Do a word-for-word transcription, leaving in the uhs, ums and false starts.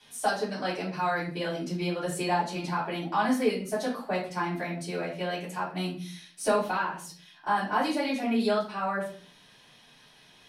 such an like empowering feeling to be able to see that change happening, honestly, in such a quick time frame too. I feel like it's happening so fast. Um, as you said, you're trying to yield power.